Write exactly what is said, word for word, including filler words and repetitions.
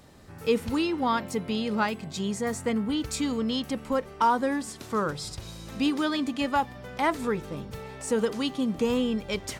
If we want to be like Jesus, then we too need to put others first. Be willing to give up everything so that we can gain eternal